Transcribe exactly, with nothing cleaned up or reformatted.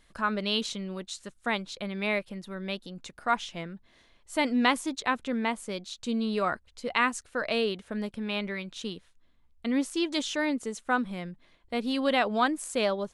a combination which the French and Americans were making to crush him, sent message after message to New York to ask for aid from the commander-in-chief, and received assurances from him that he would at once sail with